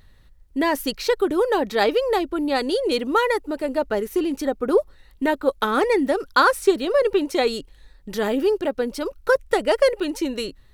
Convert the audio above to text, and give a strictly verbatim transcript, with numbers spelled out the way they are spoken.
నా శిక్షకుడు నా డ్రైవింగ్ నైపుణ్యాన్ని నిర్మాణాత్మకంగా పరిశీలించినప్పుడు నాకు ఆనందం, ఆశ్చర్యం అనిపించాయి. డ్రైవింగ్ ప్రపంచం కొత్తగా కనిపించింది.